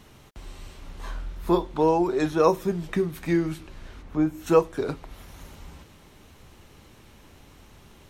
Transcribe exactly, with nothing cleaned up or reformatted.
Football is often confused with soccer.